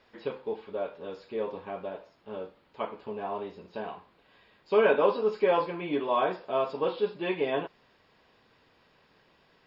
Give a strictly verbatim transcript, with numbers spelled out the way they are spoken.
typical for that uh, scale to have that uh, type of tonalities and sound. So yeah, those are the scales going to be utilized. Uh, so let's just dig in.